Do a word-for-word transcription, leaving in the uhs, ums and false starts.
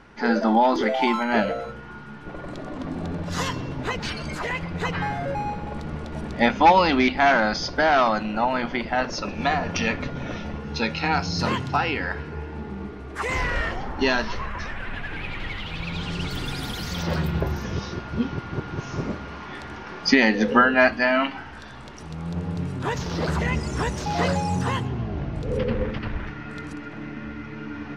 Because the walls are caving in. If only we had a spell, and only if we had some magic to cast some fire. Yeah. So yeah, just burn that down.